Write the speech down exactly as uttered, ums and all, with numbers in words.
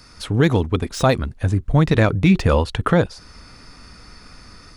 wriggled with excitement as he pointed out details to Chris.